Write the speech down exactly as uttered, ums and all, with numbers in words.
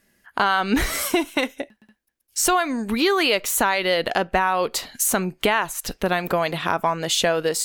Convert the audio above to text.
Um, so I'm really excited about some guests that I'm going to have on the show this